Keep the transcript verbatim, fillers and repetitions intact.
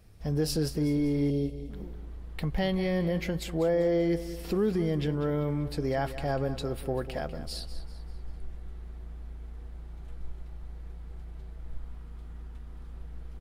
And this is the companion entranceway through the engine room to the aft cabin to the forward cabins.